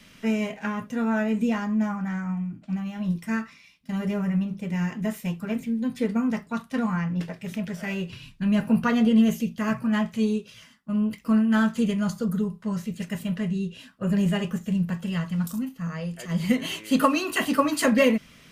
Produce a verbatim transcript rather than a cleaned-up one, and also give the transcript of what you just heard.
per a trovare Diana, una, una mia amica, che non vedevo veramente da, da secoli, anzi non ci vedevamo da quattro anni, perché sempre, sai, la mia compagna di università con altri, um, con altri del nostro gruppo si cerca sempre di organizzare queste rimpatriate, ma come fai? Cioè, si comincia, si comincia bene.